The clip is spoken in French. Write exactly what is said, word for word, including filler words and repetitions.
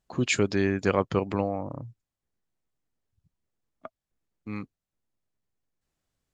coup, tu as des, des rappeurs blancs. euh, hmm.